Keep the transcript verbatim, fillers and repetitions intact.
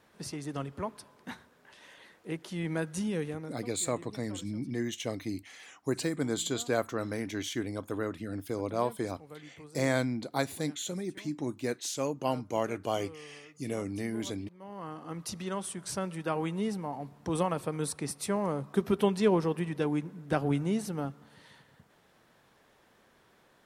spécialisé dans les plantes, et qui m'a dit il y a un instant. I guess self-proclaimed news junkie. We're taping this just after a major shooting up the road here in Philadelphia, and I think so many people get so bombarded by, you know, news and. Un petit bilan succinct du darwinisme en posant la fameuse question que peut-on dire aujourd'hui du darwinisme?